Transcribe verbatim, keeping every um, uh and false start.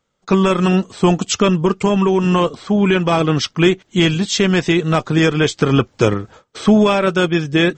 Akıllarının soňky çykan bir tomlugyny suw bilen baglanışykly elli şemesi nakli yerleştirilipdir. Suw arada bizde